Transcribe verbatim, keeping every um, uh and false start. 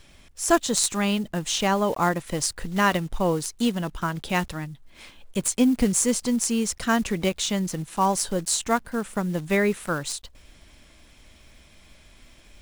Such a strain of shallow artifice could not impose even upon Catherine. Its inconsistencies, contradictions, and falsehoods struck her from the very first.